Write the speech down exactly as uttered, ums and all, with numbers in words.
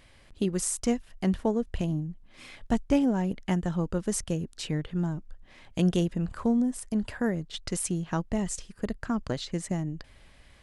He was stiff and full of pain, but daylight and the hope of escape cheered him up, and gave him coolness and courage to see how best he could accomplish his end.